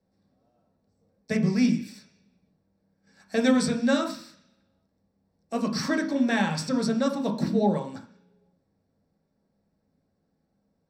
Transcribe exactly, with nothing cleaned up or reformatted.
They believe. And there was enough of a critical mass. There was enough of a quorum